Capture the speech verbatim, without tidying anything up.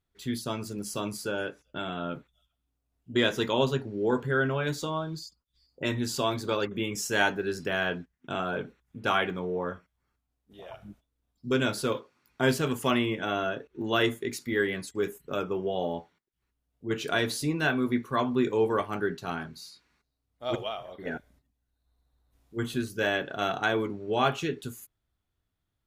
Two Suns in the Sunset. Uh, but yeah, it's like all his like war paranoia songs, and his songs about like being sad that his dad uh, died in the war. Yeah. But no, so I just have a funny uh, life experience with uh, The Wall, which I've seen that movie probably over a hundred times. Oh, which, wow. Okay. Yeah. Which is that uh, I would watch it to